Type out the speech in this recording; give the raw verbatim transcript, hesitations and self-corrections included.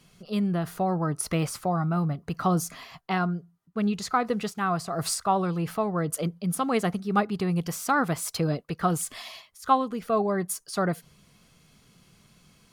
in the forward space for a moment, because um, when you describe them just now as sort of scholarly forwards, in, in some ways I think you might be doing a disservice to it, because scholarly forwards sort of